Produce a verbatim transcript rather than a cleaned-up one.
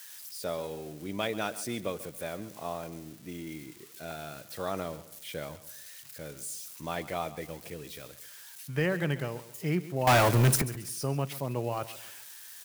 So we might not see both of them on the uh, Toronto show because, my God, they're going to kill each other. They're going to go ape wild, and it's going to be so much fun to watch.